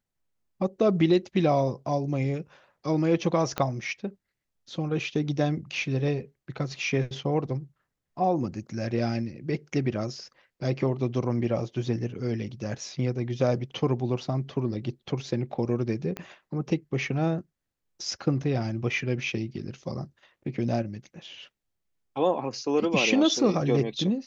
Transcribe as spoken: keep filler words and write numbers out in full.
Hatta bilet bile al- almayı almaya çok az kalmıştı. Sonra işte giden kişilere birkaç kişiye sordum. Alma dediler yani bekle biraz. Belki orada durum biraz düzelir öyle gidersin ya da güzel bir tur bulursan turla git tur seni korur dedi. Ama tek başına sıkıntı yani başına bir şey gelir falan. Pek önermediler. Ama E, hastaları var İşi ya nasıl şey görmek için. hallettiniz?